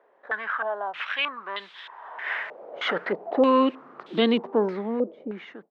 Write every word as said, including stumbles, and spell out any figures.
אני יכולה להבחין בין שוטטות, בין התפזרות שהיא שוטטות.